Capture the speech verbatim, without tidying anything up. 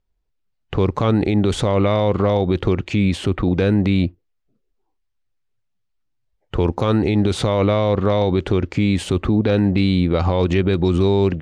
ترکان این دو سالار را به ترکی ستودندی ترکان این دو سالار را به ترکی ستودندی و حاجب بزرگ